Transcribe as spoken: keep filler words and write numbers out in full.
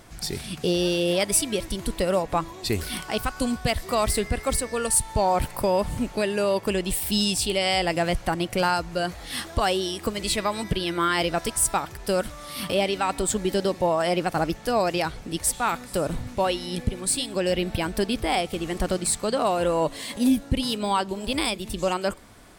sì. e ad esibirti in tutta Europa. Sì. Hai fatto un percorso, il percorso quello sporco, quello, quello difficile, la gavetta nei club. Poi, come dicevamo prima, è arrivato X Factor, è arrivato subito dopo, è arrivata la vittoria di X Factor, poi il primo singolo, Il rimpianto di te, che è diventato disco d'oro, il primo album di inediti, Volando al